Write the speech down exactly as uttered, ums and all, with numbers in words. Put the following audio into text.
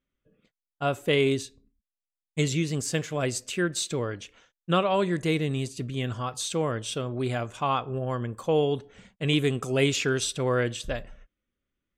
uh, phase is using centralized tiered storage. Not all your data needs to be in hot storage. So we have hot, warm, and cold, and even glacier storage that